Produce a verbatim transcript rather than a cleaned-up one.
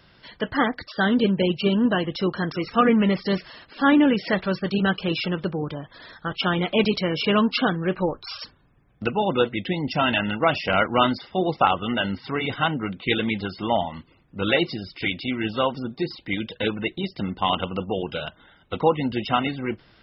The pact, signed in Beijing by the two countries' foreign ministers, finally settles the demarcation of the border. Our China editor Shirong Chen reports. The border between China and Russia runs four thousand three hundred kilometers long. The latest treaty resolves the dispute over the eastern part of the border. According to Chinese reports,